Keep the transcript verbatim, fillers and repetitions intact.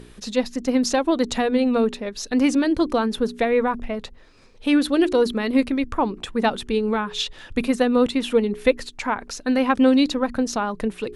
suggested to him several determining motives, and his mental glance was very rapid. He was one of those men who can be prompt without being rash, because their motives run in fixed tracks and they have no need to reconcile conflicting